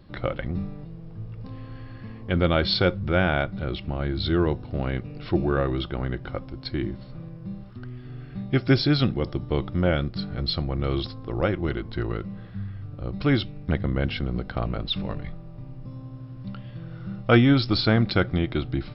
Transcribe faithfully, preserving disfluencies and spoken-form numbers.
cutting. And then I set that as my zero point for where I was going to cut the teeth. If this isn't what the book meant, and someone knows the right way to do it, uh, please make a mention in the comments for me. I used the same technique as before.